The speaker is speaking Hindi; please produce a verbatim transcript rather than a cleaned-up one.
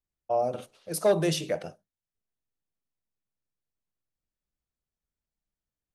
और इसका उद्देश्य क्या था?